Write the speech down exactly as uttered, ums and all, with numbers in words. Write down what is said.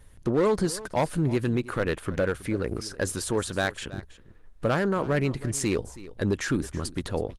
The world has often given me credit for better feelings as the source of action, but I am not writing to conceal, and the truth must be told.